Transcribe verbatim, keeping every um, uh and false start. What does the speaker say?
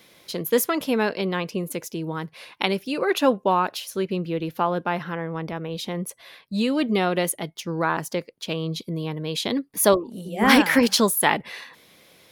This one came out in nineteen sixty-one. And if you were to watch Sleeping Beauty followed by one oh one Dalmatians, you would notice a drastic change in the animation. So yeah. Like Rachel said,